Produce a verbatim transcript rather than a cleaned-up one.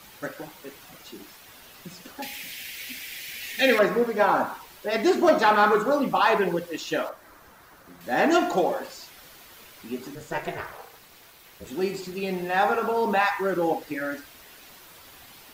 Right? It touches. It's precious. Anyways, moving on. At this point in time, I was really vibing with this show. Then, of course, we get to the second hour, which leads to the inevitable Matt Riddle appearance.